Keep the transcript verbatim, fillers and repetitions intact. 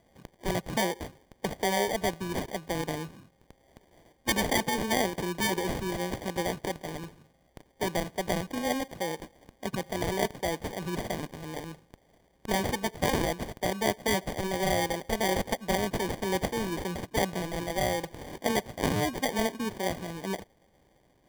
and a colt, the spirit of a beast of burden. The disciples meant indeed as Jesus had directed them. They led the donkey and the colt, and put them on their throats, and he sent them in. Most of the crowd spread their cloaks in the road, and others cut branches from the trees and spread them in the road. And the crowds that went before him, and the